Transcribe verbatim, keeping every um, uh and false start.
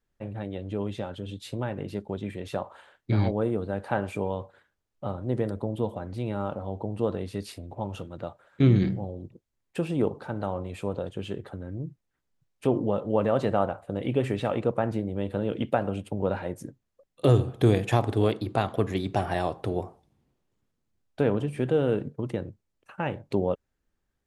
看一看研究一下，就是清迈的一些国际学校，然后我也有在看说，呃那边的工作环境啊，然后工作的一些情况什么的，嗯嗯，就是有看到你说的，就是可能就我我了解到的，可能一个学校一个班级里面可能有一半都是中国的孩子。呃，对，差不多一半或者一半还要多。对，我就觉得有点太多了。